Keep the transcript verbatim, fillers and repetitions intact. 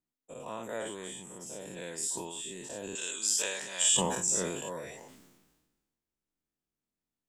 One graduation from secondary school, she had a second or